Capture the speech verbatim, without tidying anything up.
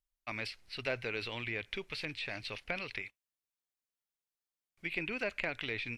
promise so that there is only a two percent chance of penalty. We can do that calculation